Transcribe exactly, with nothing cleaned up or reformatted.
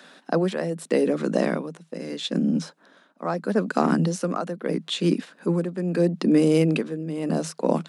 I wish I had stayed over there with the Phaeacians, or I could have gone to some other great chief who would have been good to me and given me an escort.